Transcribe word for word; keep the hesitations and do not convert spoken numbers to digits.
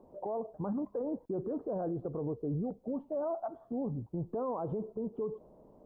colo, mas não tem. Eu tenho que ser realista para vocês. E o custo é absurdo. Então, a gente tem que